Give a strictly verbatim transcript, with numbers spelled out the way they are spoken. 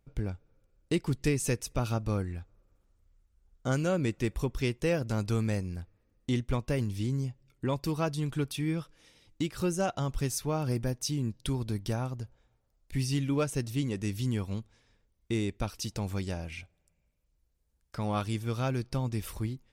Écoutez cette parabole. Un homme était propriétaire d'un domaine. Il planta une vigne, l'entoura d'une clôture, y creusa un pressoir et bâtit une tour de garde, puis il loua cette vigne à des vignerons et partit en voyage. Quand arrivera le temps des fruits,